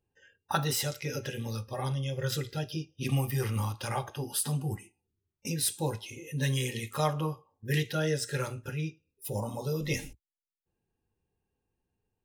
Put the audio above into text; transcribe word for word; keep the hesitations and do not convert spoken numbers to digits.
а десятки отримали поранення в результаті ймовірного теракту у Стамбулі. І в спорті Даніель Рікардо вилітає з Гран-прі Формули один.